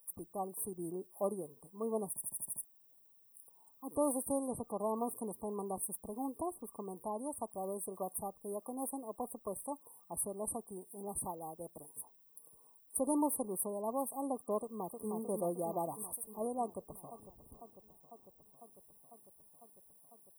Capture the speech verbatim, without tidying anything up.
Hospital Civil Oriente. Muy buenas tardes. A todos ustedes les recordamos que nos pueden mandar sus preguntas, sus comentarios a través del WhatsApp que ya conocen o, por supuesto, hacerlas aquí en la sala de prensa. Cedemos el uso de la voz al doctor Martín Bedoya Barajas. Adelante, por favor.